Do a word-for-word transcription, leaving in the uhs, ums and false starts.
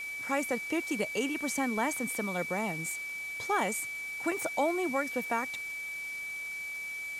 priced at fifty to eighty percent less than similar brands. Plus, Quince only works with factories